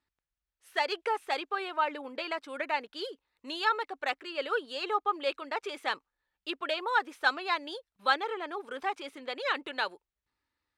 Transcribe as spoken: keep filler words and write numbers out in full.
సరిగ్గా సరిపోయేవాళ్ళు ఉండేలా చూడడానికి నియామక ప్రక్రియలో ఏ లోపం లేకుండా చేశాం. ఇప్పుడేమో అది సమయాన్ని, వనరులను వృధా చేసిందని అంటున్నావు.